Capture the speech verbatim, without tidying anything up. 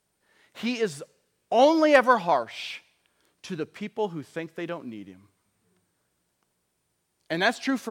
He is only ever harsh to the people who think they don't need him. And that's true for